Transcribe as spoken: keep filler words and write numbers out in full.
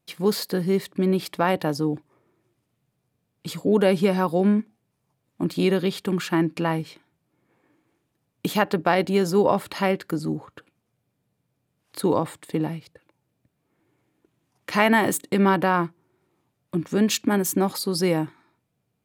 Ich wusste, hilft mir nicht weiter so. Ich ruder hier herum und jede Richtung scheint gleich. Ich hatte bei dir so oft Halt gesucht. Zu oft vielleicht. Keiner ist immer da und wünscht man es noch so sehr.